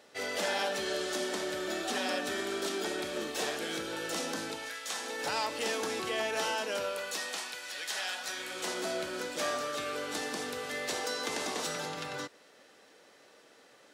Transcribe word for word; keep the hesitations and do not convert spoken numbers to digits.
Canoe, canoe, canoe. How can we get out of the canoe, canoe?